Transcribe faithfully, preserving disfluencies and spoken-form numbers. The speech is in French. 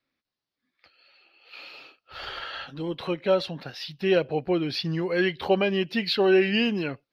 D'autres cas sont à citer à propos de signaux électromagnétiques sur les lignes.